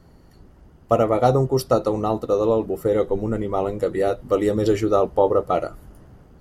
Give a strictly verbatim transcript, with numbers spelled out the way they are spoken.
Per a vagar d'un costat a un altre de l'Albufera com un animal engabiat, valia més ajudar el pobre pare.